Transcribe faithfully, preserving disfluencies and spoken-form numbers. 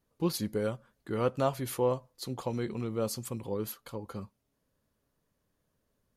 Bussi-Bär gehört nach wie vor zum Comic-Universum von Rolf Kauka.